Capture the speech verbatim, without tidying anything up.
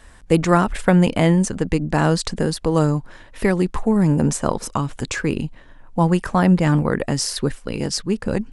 They dropped from the ends of the big boughs to those below, fairly pouring themselves off the tree, while we climbed downward as swiftly as we could.